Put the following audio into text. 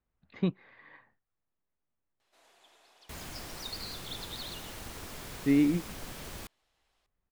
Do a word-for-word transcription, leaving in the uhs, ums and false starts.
Sí, sí,